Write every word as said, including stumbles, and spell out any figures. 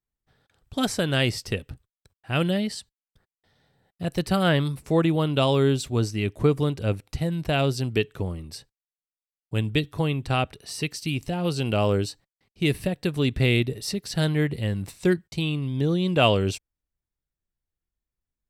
plus a nice tip. How nice? At the time, forty-one dollars was the equivalent of ten thousand bitcoins. When Bitcoin topped sixty thousand dollars, he effectively paid six hundred thirteen million dollars